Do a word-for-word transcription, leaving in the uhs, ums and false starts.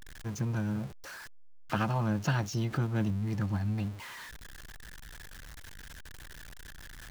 是真的达到了炸鸡各个领域的完美。